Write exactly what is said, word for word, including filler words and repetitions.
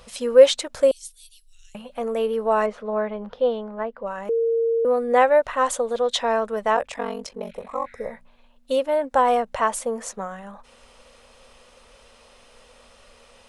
If you wish to please Lady Y and Lady Y's lord and king likewise, you will never pass a little child without trying to make it happier, even by a passing smile.